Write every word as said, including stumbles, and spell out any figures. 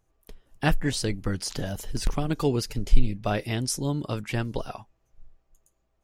After Sigbert's death, his chronicle was continued by Anselm of Gembloux.